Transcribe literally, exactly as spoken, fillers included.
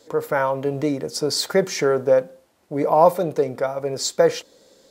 profound indeed. It's a scripture that we often think of, and especially